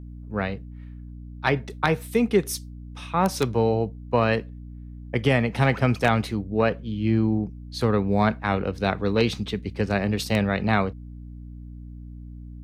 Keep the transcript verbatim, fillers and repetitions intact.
right? I, I think it's possible, but again, it kind of comes down to what you sort of want out of that relationship, because I understand right now